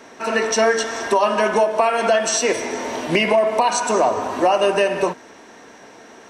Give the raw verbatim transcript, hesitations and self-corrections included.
Catholic Church to undergo a paradigm shift, be more pastoral rather than to